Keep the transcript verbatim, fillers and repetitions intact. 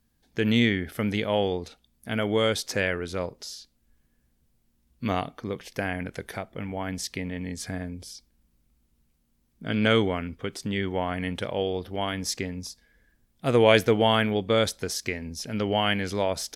The new from the old, and a worse tear results. Mark looked down at the cup and wineskin in his hands. And no one puts new wine into old wineskins, otherwise the wine will burst the skins, and the wine is lost